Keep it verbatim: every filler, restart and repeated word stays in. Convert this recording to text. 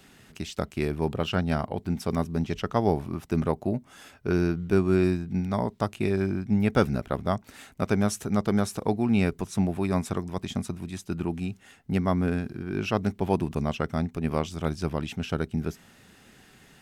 Jakieś takie wyobrażenia o tym, co nas będzie czekało w, w tym roku, były no, takie niepewne, prawda? Natomiast, natomiast ogólnie podsumowując rok dwa tysiące dwudziesty drugi, nie mamy żadnych powodów do narzekań, ponieważ zrealizowaliśmy szereg inwestycji.